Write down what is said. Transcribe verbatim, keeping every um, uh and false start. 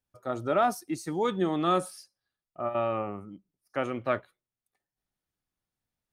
каждый раз. И сегодня у нас, скажем так,